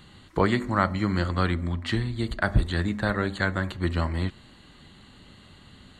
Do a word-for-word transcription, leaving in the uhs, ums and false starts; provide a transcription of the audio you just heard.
با یک مربی و مقداری بودجه یک اپ جدید طراحی کردن که به جامعه